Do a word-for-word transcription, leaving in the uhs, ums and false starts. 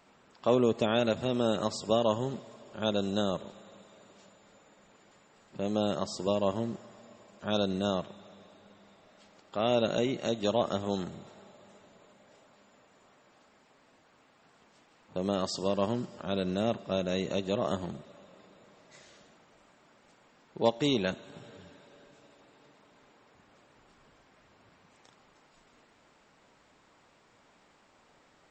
قوله تعالى فما أصبرهم على النار، فما أصبرهم على النار، قال أي أجرأهم، فما أصبرهم على النار قال أي أجرأهم. وقيل